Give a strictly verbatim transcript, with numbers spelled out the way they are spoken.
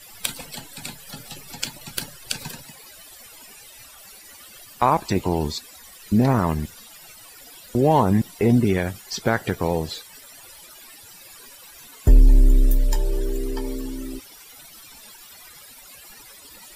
Opticals. Noun. one. India, spectacles.